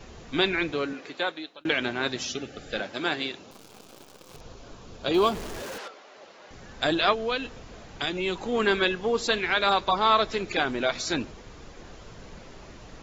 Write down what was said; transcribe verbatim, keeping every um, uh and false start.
من عنده الكتاب يطلع لنا هذه الشروط الثلاثة ما هي؟ أيوة. الأول أن يكون ملبوسا على طهارة كاملة. أحسنت.